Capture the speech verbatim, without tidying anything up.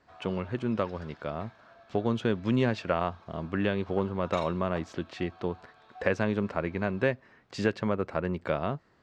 접종을 해준다고 하니까 보건소에 문의하시라. 아, 물량이 보건소마다 얼마나 있을지 또 대상이 좀 다르긴 한데 지자체마다 다르니까